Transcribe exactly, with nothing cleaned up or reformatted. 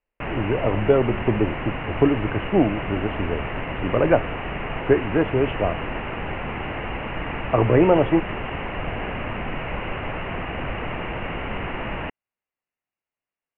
זה הרבה הרבה פחות בריחוק. יכול להיות זה קשור לזה שזה של בלגן. זה שיש רב ארבעים אנשים